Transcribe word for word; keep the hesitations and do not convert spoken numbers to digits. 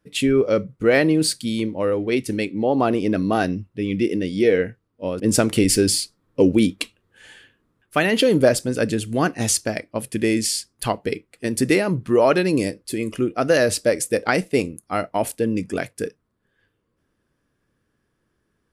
you a brand new scheme or a way to make more money in a month than you did in a year, or in some cases, a week. Financial investments are just one aspect of today's topic, and today I'm broadening it to include other aspects that I think are often neglected.